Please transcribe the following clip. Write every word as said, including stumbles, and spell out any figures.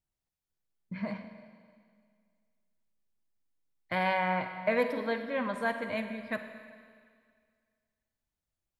Ee, evet olabilir ama zaten en büyük hat-